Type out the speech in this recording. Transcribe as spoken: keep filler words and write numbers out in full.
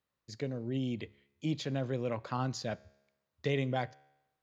He's going to read each and every little concept dating back